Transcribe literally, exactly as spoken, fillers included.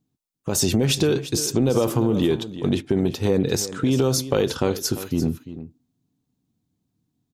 Was ich möchte, ist wunderbar formuliert, und ich bin mit Herrn Esquilos Beitrag zufrieden.